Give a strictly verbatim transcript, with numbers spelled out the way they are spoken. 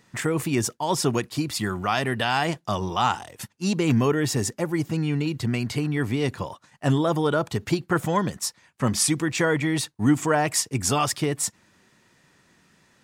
Trophy is also what keeps your ride or die alive. eBay Motors has everything you need to maintain your vehicle and level it up to peak performance. From superchargers, roof racks, exhaust kits.